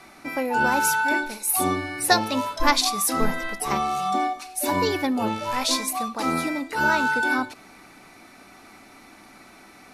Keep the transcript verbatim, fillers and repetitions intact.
For your life's purpose. Something precious worth protecting. Something even more precious than what humankind could comprehend.